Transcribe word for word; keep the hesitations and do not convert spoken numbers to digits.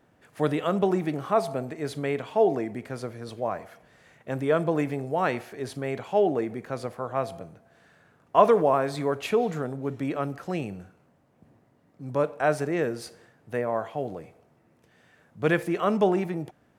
For the unbelieving husband is made holy because of his wife, and the unbelieving wife is made holy because of her husband. Otherwise, your children would be unclean, but as it is, they are holy. But if the unbelieving